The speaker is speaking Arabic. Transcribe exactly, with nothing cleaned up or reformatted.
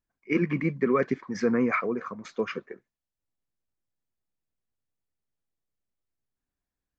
ايه الجديد دلوقتي في ميزانية حوالي خمستاشر كده؟